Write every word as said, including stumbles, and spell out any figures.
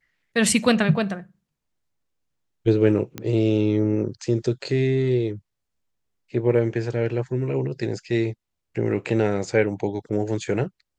Pero sí, cuéntame, cuéntame. Pues bueno, em, siento que, que para empezar a ver la Fórmula uno tienes que, primero que nada, saber un poco cómo funciona.